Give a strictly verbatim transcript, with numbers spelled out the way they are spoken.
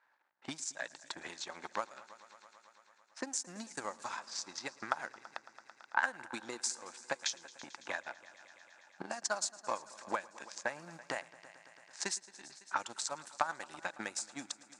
He said to his younger brother, "Since neither of us is yet married, and we live so affectionately together, let us both wed the same day, sisters out of some family that may suit us.